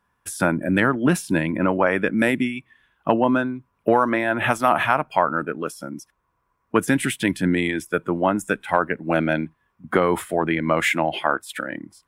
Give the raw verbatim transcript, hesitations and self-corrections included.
and they're listening in a way that maybe a woman or a man has not had a partner that listens. What's interesting to me is that the ones that target women go for the emotional heartstrings.